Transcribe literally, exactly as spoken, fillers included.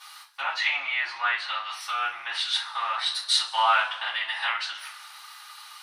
Thirteen years later, the third Missus Hurst survived and inherited